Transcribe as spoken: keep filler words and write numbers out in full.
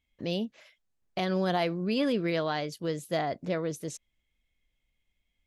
me. And what I really realized was that there was this